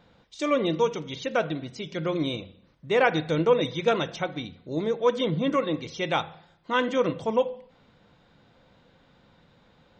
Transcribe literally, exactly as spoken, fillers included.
실로닌 도쪽이 시다 듬비 치교동니 데라디 던돌레 기가나 착비 오미 오진 힌돌랭게 시다 한조른 톨롭